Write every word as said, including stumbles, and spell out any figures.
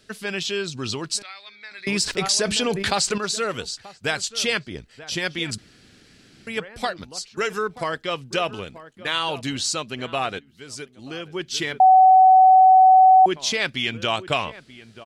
finishes, resort-style amenities, resort exceptional amenities, customer service. That's Champion. Champion's Apartments, River Park of Dublin. Now do something about it. Visit live with champion with champion dot com.